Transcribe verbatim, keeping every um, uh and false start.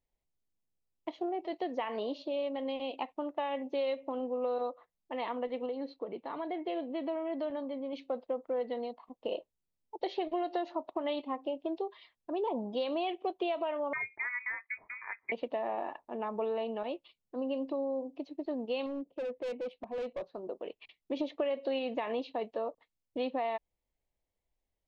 আসলে তুই তো জানিস সে মানে এখনকার যে ফোনগুলো মানে আমরা যেগুলো ইউজ করি, তো আমাদের যে যে ধরনের দৈনন্দিন জিনিসপত্র প্রয়োজনীয় থাকে, তো সেগুলো তো সব ফোনেই থাকে। কিন্তু আমি না গেমের প্রতি আবার সেটা না বললেই নয়। আমি কিন্তু কিছু কিছু গেম খেলতে বেশ ভালোই পছন্দ করি। বিশেষ করে তুই জানিস হয়তো ফ্রি ফায়ার